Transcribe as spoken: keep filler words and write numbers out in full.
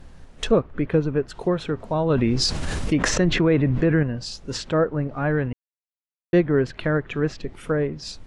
took because of its coarser qualities, the accentuated bitterness, the startling irony, vigorous characteristic phrase.